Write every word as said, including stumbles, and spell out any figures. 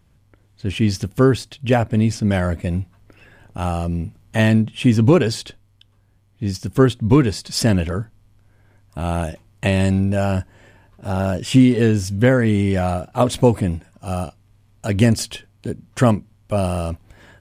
So she's the first Japanese American, um, and she's a Buddhist. She's the first Buddhist senator, uh, and uh, uh, she is very uh, outspoken uh, against the Trump uh,